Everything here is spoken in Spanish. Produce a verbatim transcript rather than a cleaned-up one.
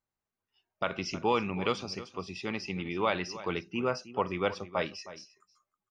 Participó en numerosas exposiciones individuales y colectivas por diversos países.